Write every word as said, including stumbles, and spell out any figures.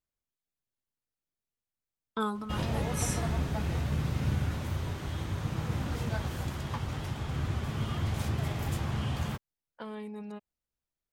Aldım, evet. Aynen öyle.